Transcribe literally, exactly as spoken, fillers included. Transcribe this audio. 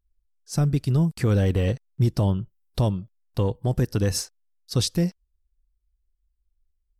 さんびきの兄弟でミトン、トムとモペットです。そして